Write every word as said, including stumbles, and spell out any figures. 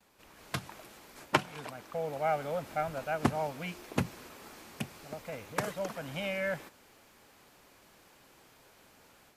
Used my pole a while ago and found that that was all weak. But okay, here's open here.